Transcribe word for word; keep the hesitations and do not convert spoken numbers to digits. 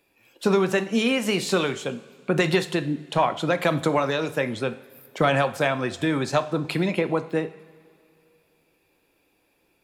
So there was an easy solution, but they just didn't talk. So that comes to one of the other things that try and help families do, is help them communicate what they